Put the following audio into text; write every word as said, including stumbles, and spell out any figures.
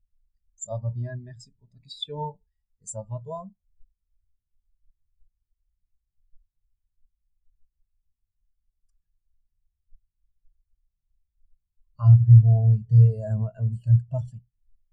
Ça va bien, merci pour ta question. Et ça va toi? A vraiment été un, un week-end parfait.